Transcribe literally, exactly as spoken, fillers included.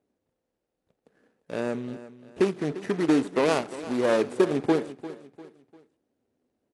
Um, key contributors for us, we had seven points